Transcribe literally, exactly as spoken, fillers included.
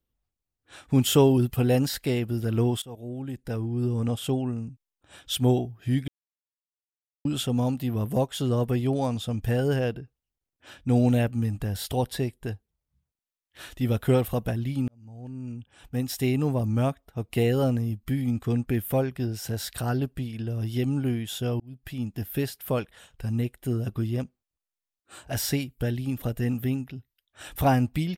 Hun så ud på landskabet, der lå så roligt derude under solen. Små, hyggelige ud, som om de var vokset op af jorden som paddehatte. Nogle af dem endda stråtægte. De var kørt fra Berlin om morgenen, mens det endnu var mørkt, og gaderne i byen kun befolkedes af skraldebiler og hjemløse og udpinte festfolk, der nægtede at gå hjem. At se Berlin fra den vinkel, fra en bil